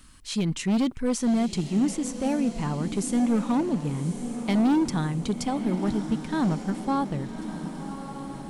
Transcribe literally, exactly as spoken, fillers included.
She entreated Percinet to use his fairy power to send her home again, and meantime to tell her what had become of her father.